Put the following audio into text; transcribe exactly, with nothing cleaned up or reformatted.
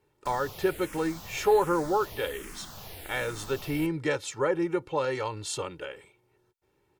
are typically shorter workdays as the team gets ready to play on Sunday.